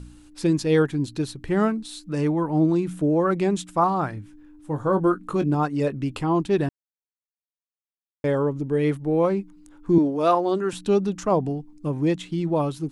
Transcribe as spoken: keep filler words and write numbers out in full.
Since Ayrton's disappearance, they were only four against five, for Herbert could not yet be counted, and the air of the brave boy, who well understood the trouble of which he was the